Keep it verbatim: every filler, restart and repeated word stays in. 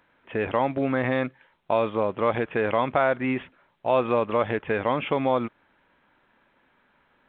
تهران بومهن، آزادراه تهران پردیس، آزادراه تهران شمال